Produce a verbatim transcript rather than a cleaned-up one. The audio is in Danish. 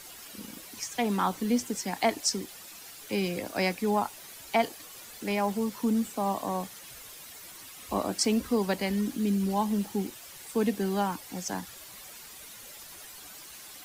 ekstremt meget på listetager altid. Øh, og jeg gjorde alt, hvad jeg overhovedet kunne for at, at, at tænke på, hvordan min mor hun kunne få det bedre. Altså,